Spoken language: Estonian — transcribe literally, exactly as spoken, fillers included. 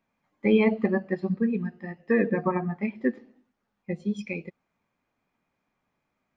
Teie ettevõttes on põhimõte, et töö peab olema tehtud ja siis käid.